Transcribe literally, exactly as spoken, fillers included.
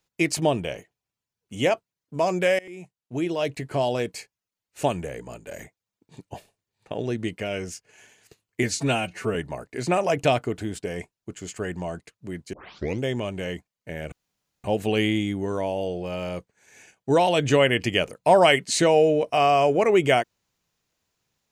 It's Monday. Yep, Monday. We like to call it Fun Day Monday. Only because it's not trademarked. It's not like Taco Tuesday, which was trademarked. We just Fun Day Monday, and hopefully we're all uh, we're all enjoying it together. All right, so uh, what do we got?